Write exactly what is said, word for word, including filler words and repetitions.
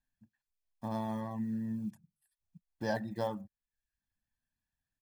Ähm, bergiger